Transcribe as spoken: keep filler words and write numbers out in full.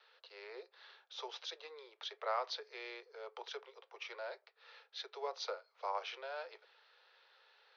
soustředění při práci i potřebný odpočinek, situace vážné.